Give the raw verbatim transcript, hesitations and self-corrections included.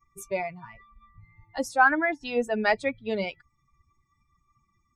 Fahrenheit. Astronomers use a metric unit